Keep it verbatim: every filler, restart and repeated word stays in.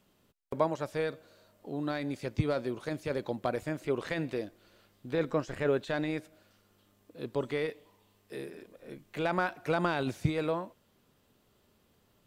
Vamos a hacer una iniciativa de urgencia, de comparecencia urgente del consejero Echaniz, eh, porque eh, clama, clama al cielo